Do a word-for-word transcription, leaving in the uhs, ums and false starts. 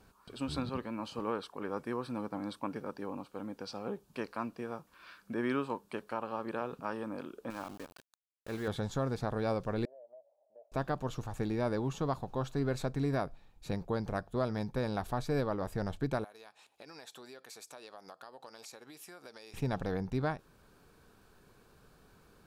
Es un sensor que no solo es cualitativo, sino que también es cuantitativo. Nos permite saber qué cantidad de virus o qué carga viral hay en el, en el ambiente. El biosensor desarrollado por el I B M destaca por su facilidad de uso, bajo coste y versatilidad. Se encuentra actualmente en la fase de evaluación hospitalaria en un estudio que se está llevando a cabo con el Servicio de Medicina Preventiva